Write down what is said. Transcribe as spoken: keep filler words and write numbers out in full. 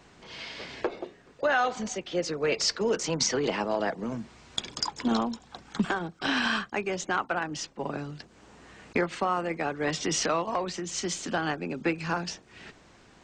Well, since the kids are away at school, it seems silly to have all that room. No, I guess not, but I'm spoiled. Your father, God rest his soul, always insisted on having a big house.